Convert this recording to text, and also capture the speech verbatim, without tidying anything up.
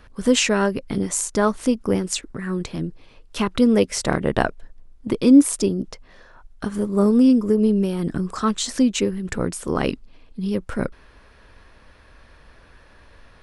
With a shrug and a stealthy glance round him, Captain Lake started up. The instinct of the lonely and gloomy man unconsciously drew him towards the light, and he approached.